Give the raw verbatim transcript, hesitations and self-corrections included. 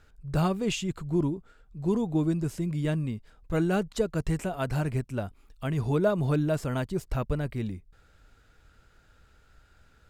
दहावे शीख गुरु, गुरु गोविंद सिंग यांनी प्रल्हादच्या कथेचा आधार घेतला आणि होला मोहल्ला सणाची स्थापना केली.